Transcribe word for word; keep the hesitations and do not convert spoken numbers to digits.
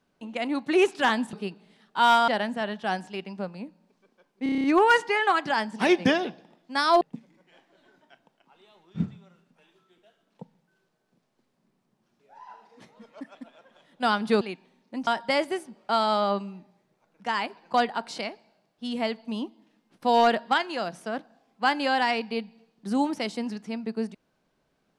Can you please translate? Uh, Charan started translating for me. You were still not translating. I did. Now. Alia, who is your Telugu tutor? No, I'm joking. Uh, there's this um, guy called Akshay. He helped me for one year, sir. One year I did Zoom sessions with him because